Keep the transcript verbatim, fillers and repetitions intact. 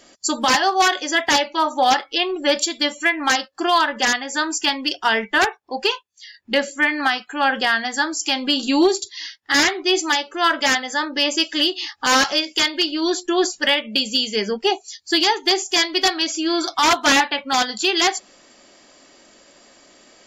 So biowar is a type of war in which different microorganisms can be altered. Okay, different microorganisms can be used, and this microorganism basically uh, it can be used to spread diseases. Okay, so yes, this can be the misuse of biotechnology. Let's